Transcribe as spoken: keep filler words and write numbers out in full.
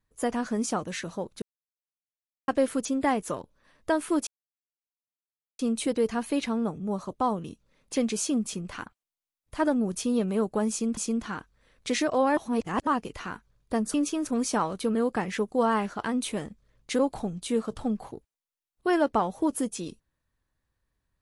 在他很小的时候就他被父亲带走，但父亲却对他非常冷漠和暴力，甚至性侵他。他的母亲也没有关心心他，只是偶尔会打话给他，但青青从小就没有感受过爱和安全，只有恐惧和痛苦。为了保护自己，